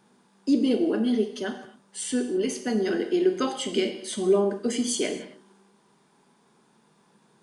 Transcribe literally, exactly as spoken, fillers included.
Ibéro-américains, ceux où l'espagnol et le portugais sont langues officielles.